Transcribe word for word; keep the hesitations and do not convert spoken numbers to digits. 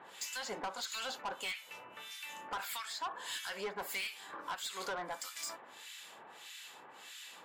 entre altres coses perquè per força havies de fer absolutament de tot.